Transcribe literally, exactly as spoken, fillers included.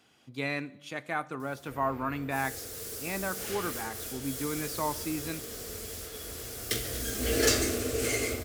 Again, check out the rest of our running backs and our quarterbacks. We'll be doing this all season.